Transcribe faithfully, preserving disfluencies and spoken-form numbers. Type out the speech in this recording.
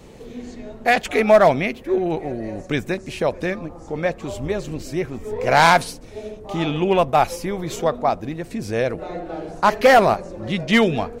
Ética e moralmente, o, o presidente Michel Temer comete os mesmos erros graves que Lula da Silva e sua quadrilha fizeram. Aquela de Dilma